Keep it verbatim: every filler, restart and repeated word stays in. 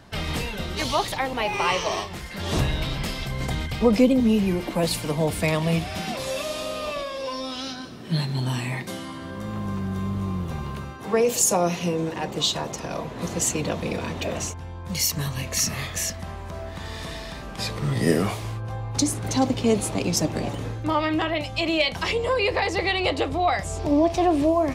Your books are my Bible. We're getting media requests for the whole family. And I'm a liar. Rafe saw him at the chateau with a C W actress. You smell like sex. Screw you. Just tell the kids that you're separated. Mom, I'm not an idiot. I know you guys are getting a divorce. What's a divorce?